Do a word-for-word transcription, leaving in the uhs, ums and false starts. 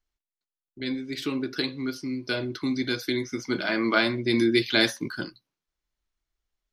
Wenn Sie sich schon betrinken müssen, dann tun Sie das wenigstens mit einem Wein, den Sie sich leisten können.